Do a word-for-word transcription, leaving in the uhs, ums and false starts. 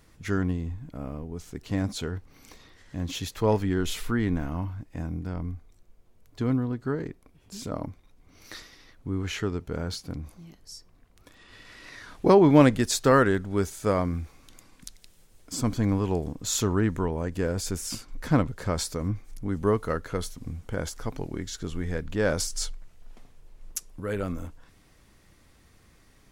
journey uh, with the cancer. And she's twelve years free now and um, doing really great. So we wish her the best. And yes. Well, we want to get started with um, something a little cerebral, I guess. It's kind of a custom. We broke our custom past couple of weeks because we had guests right on the